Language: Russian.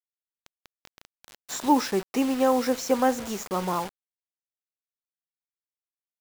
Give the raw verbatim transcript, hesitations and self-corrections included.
Слушай, ты меня уже все мозги сломал.